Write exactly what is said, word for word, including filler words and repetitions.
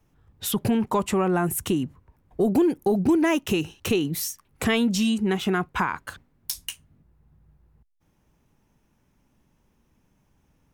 Sukun Cultural Landscape, Ogun Ogunaike Caves, Kainji National Park.